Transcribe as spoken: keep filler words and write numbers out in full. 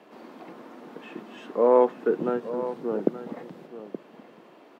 It should just all fit nice and snug.